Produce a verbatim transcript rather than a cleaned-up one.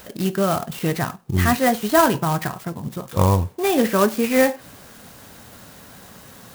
一个学长，他是在学校里帮我找份工作。哦，那个时候其实